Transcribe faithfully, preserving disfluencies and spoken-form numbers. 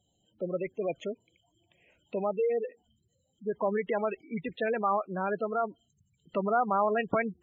তোমরা দেখতে পাচ্ছ। তোমাদের যে কমিউনিটি আমার ইউটিউব চ্যানেলে না হলে তোমরা তোমরা মা অনলাইন পয়েন্ট